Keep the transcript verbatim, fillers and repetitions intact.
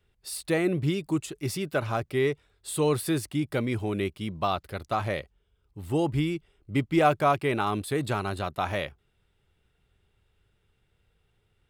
Station بھی کچھ اسی طرح کے سورسز کی کمی ہونے کی بات کرتا ہے، وہ بھی بپیاکا کے نام سے جانا جاتا ہے۔